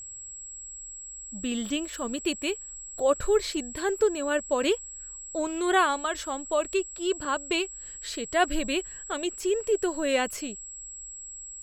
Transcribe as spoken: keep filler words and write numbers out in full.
Building সমিতিতে কঠোর সিদ্ধান্ত নেওয়ার পরে অন্যরা আমার সম্পর্কে কী ভাববে সেটা ভেবে আমি চিন্তিত হয়ে আছি।